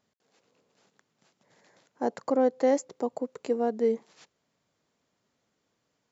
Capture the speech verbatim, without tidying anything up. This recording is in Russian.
открой тест покупки воды